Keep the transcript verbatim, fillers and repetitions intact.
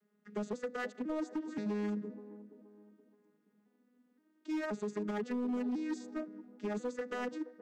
da sociedade que nós estamos vivendo, que é a sociedade humanista, que é a sociedade